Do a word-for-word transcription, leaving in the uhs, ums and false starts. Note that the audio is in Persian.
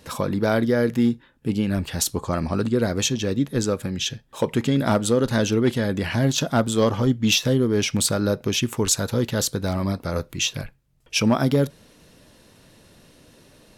خالی برگردی بگی اینم کسب و کارم، حالا دیگه روش جدید اضافه میشه. خب تو که این ابزار رو تجربه کردی، هرچه ابزارهای بیشتری رو بهش مسلط باشی فرصت‌های کسب درآمد برات بیشتر. شما اگر